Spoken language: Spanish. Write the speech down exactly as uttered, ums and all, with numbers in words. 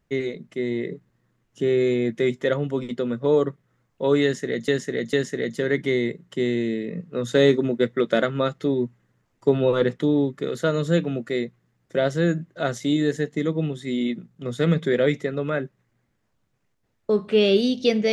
que, que, que te vistieras un poquito mejor. Oye, sería chévere, sería chévere, sería chévere que, que, no sé, como que explotaras más tú, como eres tú, que, o sea, no sé, como que frases así de ese estilo como si, no sé, me estuviera vistiendo mal. Ok, ¿y quién te